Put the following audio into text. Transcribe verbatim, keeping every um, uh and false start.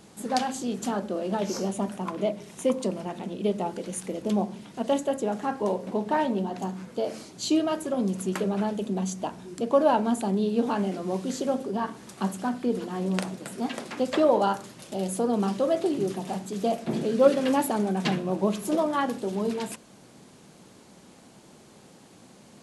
素晴らしいチャートを描いてくださったので、折衷の中に入れたわけですけれども、私たちは過去ごかいにわたって終末論について学んできました。でこれはまさにヨハネの黙示録が扱っている内容なんですね。で今日はえそのまとめという形で、いろいろ皆さんの中にもご質問があると思います。